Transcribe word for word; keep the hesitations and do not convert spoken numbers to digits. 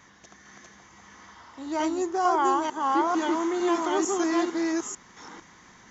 я не дала, теперь у меня твой сервис.